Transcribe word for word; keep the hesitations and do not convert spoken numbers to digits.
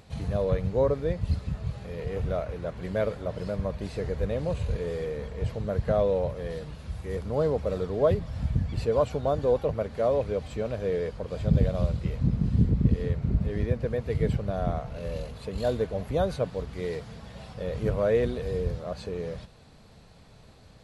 destinado a engorde. Eh, es la, la primera la primer noticia que tenemos. Eh, es un mercado eh, que es nuevo para el Uruguay y se va sumando otros mercados de opciones de exportación de ganado en pie. Eh, evidentemente que es una eh, señal de confianza porque eh, Israel eh, hace